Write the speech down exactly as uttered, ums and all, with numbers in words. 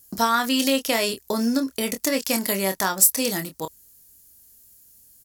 ഭാവിയിലേക്കായി ഒന്നും എടുത്തു വെക്കാൻ കഴിയാത്ത അവസ്ഥയിലാണിപ്പോൾ.